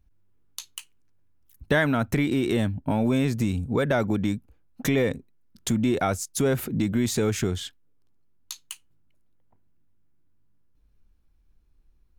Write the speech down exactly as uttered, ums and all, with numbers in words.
Time na three a m on Wednesday. Weather go dey clear today at twelve degrees Celsius.